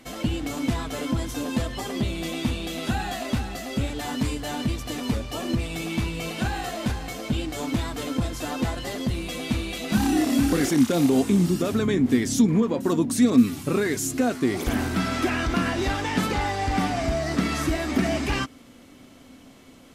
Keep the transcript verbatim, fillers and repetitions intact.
y no me avergüenzo, fue por mí. Hey. Que la vida diste fue por mí. Hey. Y no me avergüenza hablar de ti. Hey. Presentando indudablemente su nueva producción, Rescate.